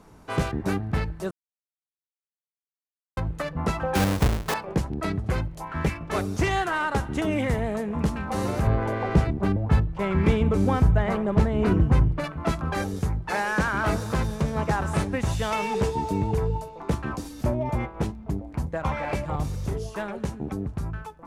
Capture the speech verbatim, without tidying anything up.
But ten out of ten can't mean but one thing to me. Um, I got a suspicion that I got competition.